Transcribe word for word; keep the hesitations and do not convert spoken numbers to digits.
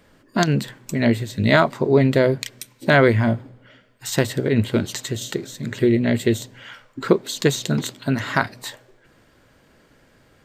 And we notice in the output window, there we have a set of influence statistics, including, notice, Cook's distance and hat.